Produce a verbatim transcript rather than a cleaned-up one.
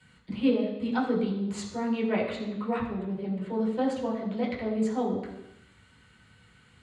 And here the other demon sprang erect and grappled with him before the first one had let go his hold.